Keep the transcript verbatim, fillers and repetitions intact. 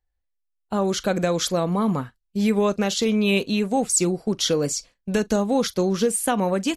А уж когда ушла мама, его отношение и вовсе ухудшилось до того, что уже с самого детства